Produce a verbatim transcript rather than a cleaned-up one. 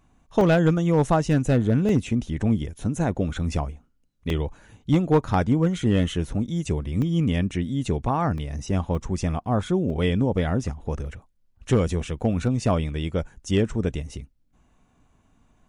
后来人们又发现在人类群体中也存在共生效应。例如，英国卡迪温实验室从一九零一年至一九八二年先后出现了二十五位诺贝尔奖获得者，这就是共生效应的一个杰出的典型。